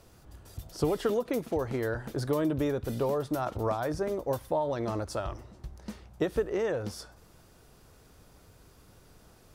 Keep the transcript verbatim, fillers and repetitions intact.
So what you're looking for here is going to be that the door is not rising or falling on its own. If it is,